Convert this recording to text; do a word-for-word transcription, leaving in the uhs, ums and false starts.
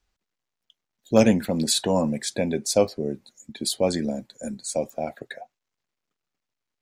Flooding from the storm extended southwards into Swaziland and South Africa.